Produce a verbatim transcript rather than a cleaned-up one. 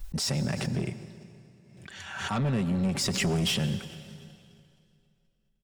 insane that can be. I'm in a unique situation